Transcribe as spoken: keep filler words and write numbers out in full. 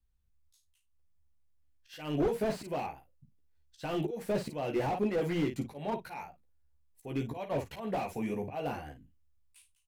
Shango Festival. Shango Festival, they happen every year to comot cap for the god of thunder for Yoruba land.